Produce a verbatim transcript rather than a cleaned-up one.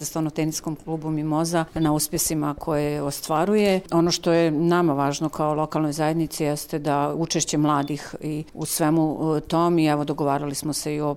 stvarno-teniskom klubu Mimoza na uspjesima koje ostvaruje. Ono što je nama važno kao lokalnoj zajednici jeste da učešće mladih i u svemu tom, i evo dogovarali smo se i o